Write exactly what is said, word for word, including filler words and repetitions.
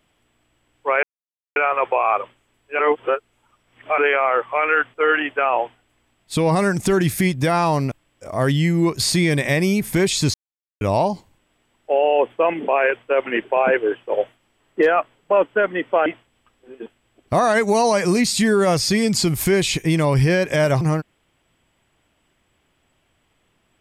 right on the bottom. You know, that they are one hundred thirty down. So one hundred thirty feet down, are you seeing any fish at all? Oh, some by at seventy-five or so. Yeah, about seventy-five. All right, well, at least you're uh, seeing some fish, you know, hit at one hundred.